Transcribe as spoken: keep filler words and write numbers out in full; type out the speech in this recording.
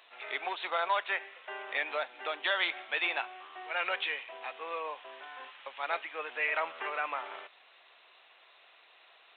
Y músico de noche, en Don, Don Jerry Medina. Buenas noches a todos los fanáticos de este gran programa.